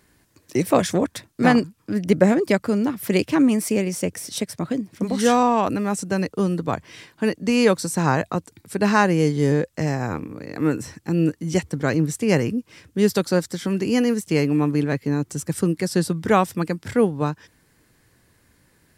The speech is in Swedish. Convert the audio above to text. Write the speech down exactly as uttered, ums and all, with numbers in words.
Det är för svårt. Men ja. Det behöver inte jag kunna. För det kan min serie sex köksmaskin från Bosch. Ja, nej men alltså den är underbar. Hörrni, det är också så här. Att, för det här är ju eh, en jättebra investering. Men just också eftersom det är en investering och man vill verkligen att det ska funka så är det så bra. För man kan prova